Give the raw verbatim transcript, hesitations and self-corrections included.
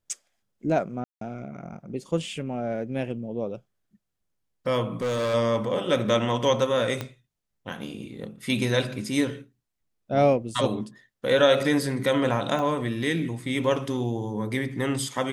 لا، ما بيدخلش مع دماغي الموضوع ده. طب آه، بقول لك ده الموضوع ده بقى ايه، يعني في جدال كتير اه، أوي. بالظبط. فايه رأيك ننزل نكمل على القهوة بالليل، وفي برضو اجيب اتنين من صحابي